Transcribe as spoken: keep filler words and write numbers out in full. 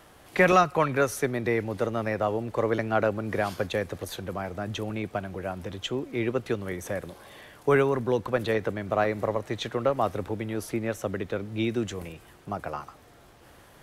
കേരള കോൺഗ്രസ് എമ്മിന്റെ മുതിർന്ന നേതാവും കുറവിലങ്ങാട് മുൻ ഗ്രാമപഞ്ചായത്ത് പ്രസിഡന്റുമായിരുന്ന ജോണി പനങ്കുഴ അന്തരിച്ചു. എഴുപത്തിയൊന്ന് വയസ്സായിരുന്നു. ഒഴവൂർ ബ്ലോക്ക് പഞ്ചായത്ത് മെമ്പറായും പ്രവർത്തിച്ചിട്ടുണ്ട്. Mathrubhumi news senior sub editor Geethu Johnny മകളാണ്.